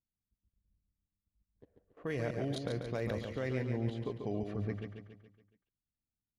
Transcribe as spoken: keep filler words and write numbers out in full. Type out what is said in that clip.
Freer also played Australian rules football for Victoria.